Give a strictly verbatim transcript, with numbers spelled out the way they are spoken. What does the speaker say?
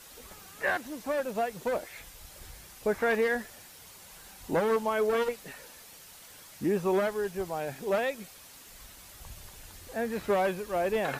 That's as hard as I can push. Push right here, lower my weight, use the leverage of my leg, and it just drives it right in.